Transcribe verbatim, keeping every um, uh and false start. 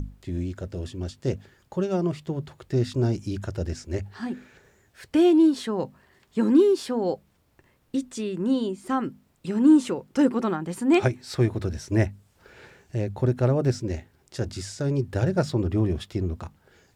という言い方をしまして、これがあの人を特定しない言い方ですね。はい、不定認証、よ人称、いちにさんよ人称ということなんですね。はい、そういうことですね。えー、これからはですね、じゃあ実際に誰がその料理をしているのか、